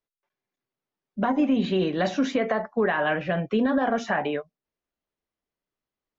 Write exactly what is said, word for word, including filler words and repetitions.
Va dirigir la Societat Coral Argentina de Rosario.